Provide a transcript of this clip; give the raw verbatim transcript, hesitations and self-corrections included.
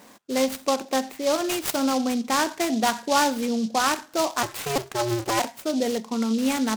Le esportazioni sono aumentate da quasi un quarto a circa un terzo dell'economia